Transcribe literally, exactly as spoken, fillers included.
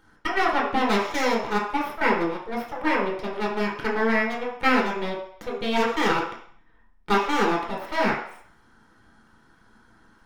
I might have been a hand at this moment if Mister Remington had not come along and invited me to be a help, a hand of his hands.